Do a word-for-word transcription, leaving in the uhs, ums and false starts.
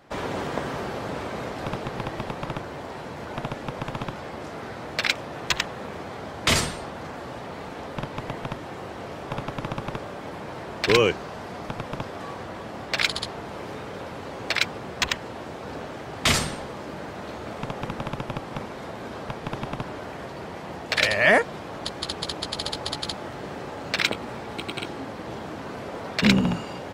おい。え？うん。